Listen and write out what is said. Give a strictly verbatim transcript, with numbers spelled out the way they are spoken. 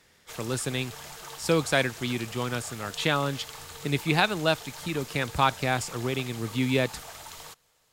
for listening. So excited for you to join us in our challenge. And if you haven't left the Keto Camp podcast a rating and review yet,